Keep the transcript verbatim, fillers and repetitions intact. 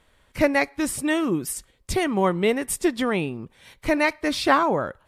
Connect the snooze, ten more minutes to dream. Connect the shower,